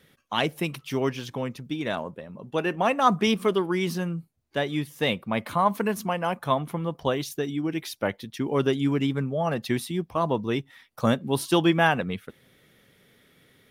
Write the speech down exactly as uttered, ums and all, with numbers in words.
I think Georgia's going to beat Alabama, but it might not be for the reason that you think. My confidence might not come from the place that you would expect it to or that you would even want it to. So you probably, Clint, will still be mad at me for that.